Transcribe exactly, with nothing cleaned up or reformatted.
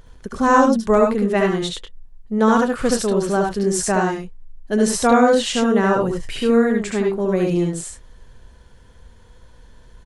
The clouds broke and vanished. Not a crystal was left in the sky, and the stars shone out with pure and tranquil radiance.